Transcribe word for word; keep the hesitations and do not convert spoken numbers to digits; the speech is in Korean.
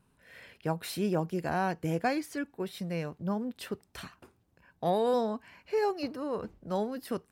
역시 여기가 내가 있을 곳이네요. 너무 좋다. 어, 혜영이도 너무 좋다.